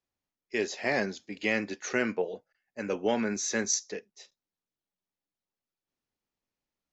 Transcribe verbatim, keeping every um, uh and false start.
His hands began to tremble, and the woman sensed it.